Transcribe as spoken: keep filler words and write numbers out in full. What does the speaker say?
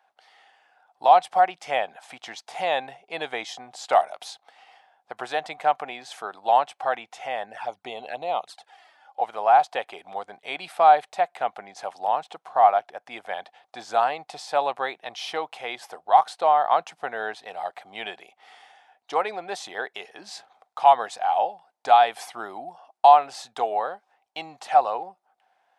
Launch Party ten features ten innovation startups. The presenting companies for Launch Party ten have been announced. Over the last decade, more than eighty-five tech companies have launched a product at the event designed to celebrate and showcase the rockstar entrepreneurs in our community. Joining them this year is Commerce Owl, Dive Through, Honest Door, Intello,